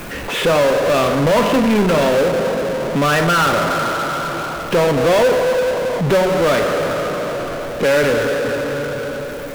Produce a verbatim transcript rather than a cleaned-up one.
So uh, most of you know my motto. Don't vote, don't write. There it is.